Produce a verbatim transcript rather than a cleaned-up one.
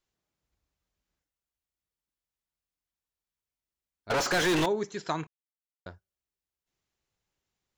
Расскажи новости Санкт-Петербурга.